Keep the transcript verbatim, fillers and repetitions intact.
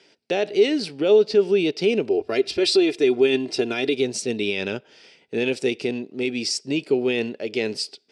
that is relatively attainable, right? Especially if they win tonight against Indiana, and then if they can maybe sneak a win against